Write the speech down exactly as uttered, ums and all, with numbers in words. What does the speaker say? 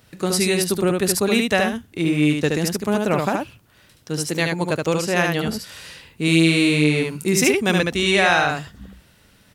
consigues tu propia escuelita y te tienes que poner a trabajar. Entonces tenía como catorce años y, y sí, me metí a,